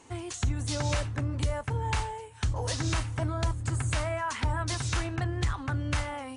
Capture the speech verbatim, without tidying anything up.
Use your weapon carefully. With nothing left to say, I have you screaming out my name.